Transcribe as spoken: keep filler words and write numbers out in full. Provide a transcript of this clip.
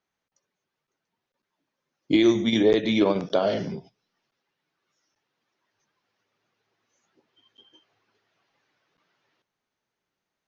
He'll be ready on time.